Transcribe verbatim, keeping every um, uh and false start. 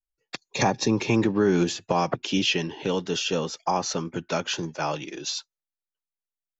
Captain Kangaroo's Bob Keeshan hailed the show's awesome production values.